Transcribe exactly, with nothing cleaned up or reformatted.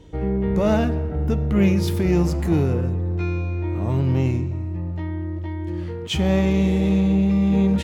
but the breeze feels good on me. Change